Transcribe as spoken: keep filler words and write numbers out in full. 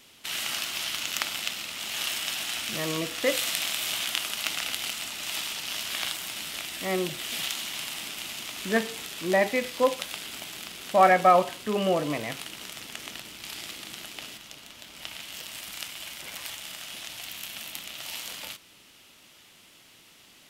and mix it, and just let it cook for about two more minutes.